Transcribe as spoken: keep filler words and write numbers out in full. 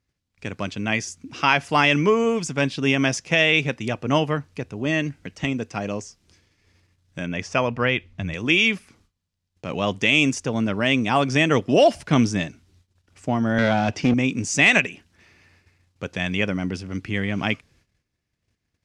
Get a bunch of nice high-flying moves. Eventually, M S K hit the up and over, get the win, retain the titles. Then they celebrate and they leave. But while Dane's still in the ring, Alexander Wolf comes in, former uh, teammate Insanity. But then the other members of Imperium, Ike